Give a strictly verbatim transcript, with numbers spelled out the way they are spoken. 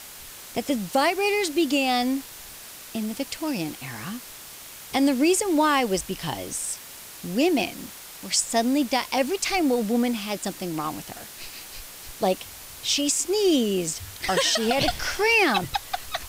that the vibrators began in the Victorian era. And the reason why was because women were suddenly, di- every time a woman had something wrong with her, like she sneezed or she had a cramp